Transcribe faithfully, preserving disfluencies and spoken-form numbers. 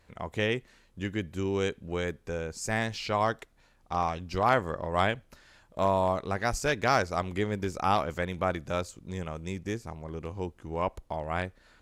okay? You could do it with the Sandshark uh, driver, all right? Uh, like I said, guys, I'm giving this out. If anybody does, you know, need this, I'm a little hook you up, all right?